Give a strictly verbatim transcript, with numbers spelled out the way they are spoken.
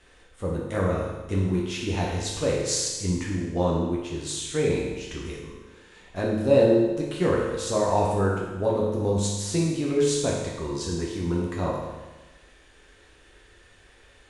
from an era in which he had his place into one which is strange to him. And then the curious are offered one of the most singular spectacles in the human come.